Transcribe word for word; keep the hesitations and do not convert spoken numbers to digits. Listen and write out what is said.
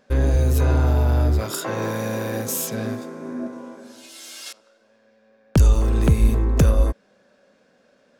זהב החסף